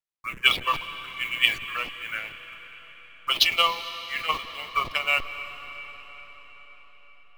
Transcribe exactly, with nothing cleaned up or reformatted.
I guess work with the community is directly in that. But you know, you know the things of kind of